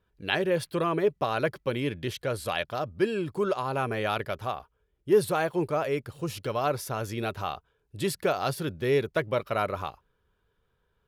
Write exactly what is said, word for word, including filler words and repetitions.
नए रेस्तरां में पालक पनीर डिश का जायका बिल्कुल आला मेयार का था। ये ज़ायक़ों का एक खुशगवार साज़ीना था जिसका असर देर तक बरकरार रहा।